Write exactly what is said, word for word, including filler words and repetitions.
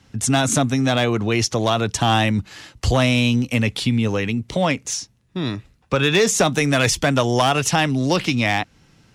It's not something that I would waste a lot of time playing and accumulating points. Hmm. But it is something that I spend a lot of time looking at